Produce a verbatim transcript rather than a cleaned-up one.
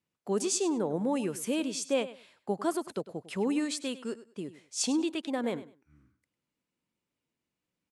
ご自身の思いを整理してご家族とこう共有していくっていう心理的な面。